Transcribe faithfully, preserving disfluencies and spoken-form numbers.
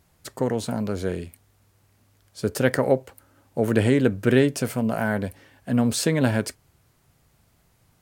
korrels aan de zee. Ze trekken op over de hele breedte van de aarde en omsingelen het